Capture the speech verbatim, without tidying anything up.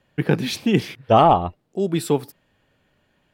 Rubrica de știri. Da. Ubisoft